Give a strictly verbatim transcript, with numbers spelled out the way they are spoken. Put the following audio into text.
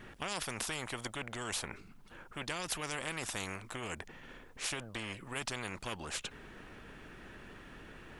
I often think of the good Gerson, who doubts whether anything good should be written and published.